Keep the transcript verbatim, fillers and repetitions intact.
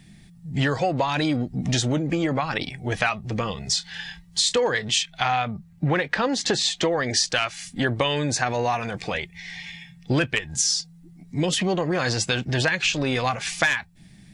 your whole body just wouldn't be your body without the bones. Storage. Uh, when it comes to storing stuff, your bones have a lot on their plate. Lipids. Most people don't realize this. There, there's actually a lot of fat